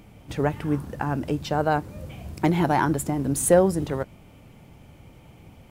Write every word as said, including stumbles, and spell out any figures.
interact with um, each other and how they understand themselves. Inter